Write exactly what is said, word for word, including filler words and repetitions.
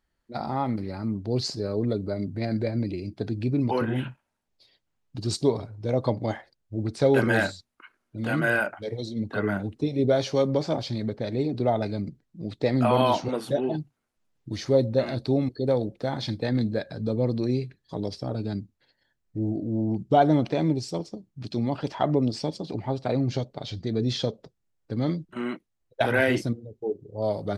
لا اعمل يا عم، بص اقول لك بعمل بيعمل بيعمل ايه. انت بتجيب قول لي. المكرونه، بتسلقها، ده رقم واحد، وبتسوي تمام. الرز. تمام، تمام. ده رز المكرونه، تمام. وبتقلي بقى شويه بصل عشان يبقى تقليه، دول على جنب. وبتعمل برضو اه، شويه دقه، مظبوط. وشويه دقه مم. توم كده وبتاع عشان تعمل دقه، ده برضو ايه، خلصتها على جنب. و- وبعد ما بتعمل الصلصه، بتقوم واخد حبه من الصلصه، تقوم حاطط عليهم شطه عشان تبقى دي الشطه. تمم. مم. بتاعها رايق. خلصنا منه كله. اه بعد